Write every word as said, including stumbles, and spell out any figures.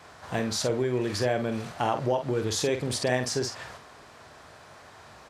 And so we will examine uh, what were the circumstances.